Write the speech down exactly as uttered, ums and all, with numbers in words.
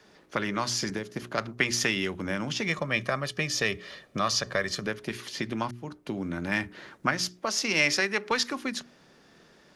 Falei, nossa, vocês devem ter ficado, pensei eu, né? Não cheguei a comentar, mas pensei, nossa, cara, isso deve ter sido uma fortuna, né? Mas paciência. Aí depois que eu fui